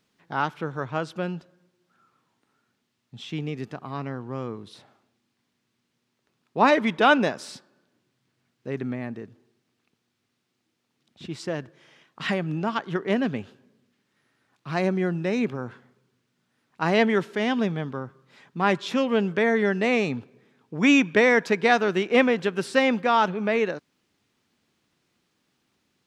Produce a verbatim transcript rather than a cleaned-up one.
after her husband, and she needed to honor Rose. "Why have you done this?" they demanded. She said, "I am not your enemy. I am your neighbor. I am your family member. My children bear your name. We bear together the image of the same God who made us."